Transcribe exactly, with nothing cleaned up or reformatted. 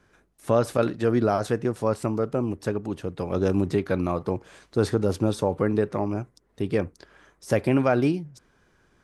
First वाली जो भी लास्ट रहती है फर्स्ट नंबर पर मुझसे का पूछो तो अगर मुझे करना हो तो तो इसको दस में सौ पॉइंट देता हूँ मैं। ठीक है। सेकंड वाली